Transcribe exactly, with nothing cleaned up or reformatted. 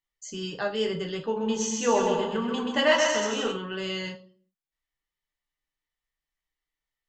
sì, avere delle commissioni che non mi interessano, io non le...